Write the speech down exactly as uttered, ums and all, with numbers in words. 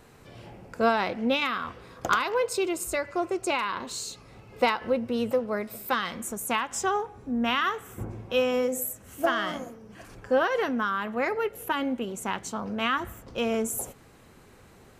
Good. Now, I want you to circle the dash. That would be the word fun. So, Satchel, math is fun. fun. Good, Ahmad. Where would fun be, Satchel? Math is